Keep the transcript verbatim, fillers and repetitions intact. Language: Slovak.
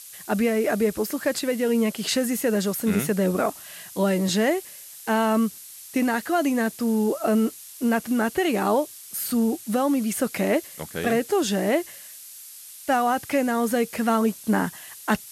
aby aj, aby aj posluchači vedeli nejakých šesťdesiat až osemdesiat mm. eur. Lenže um, tie náklady na, tú, na ten materiál sú veľmi vysoké, okay. pretože tá látka je naozaj kvalitná. A